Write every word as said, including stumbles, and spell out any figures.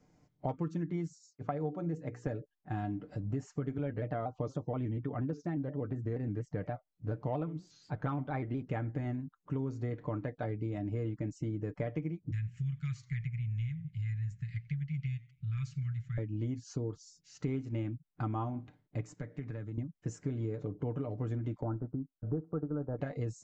opportunities. If I open this Excel and uh, this particular data, first of all, you need to understand that what is there in this data. The columns, account I D, campaign, close date, contact I D, and here you can see the category. Then forecast category name. Here is the activity date, last modified, lead source, stage name, amount, expected revenue, fiscal year, so total opportunity quantity. This particular data is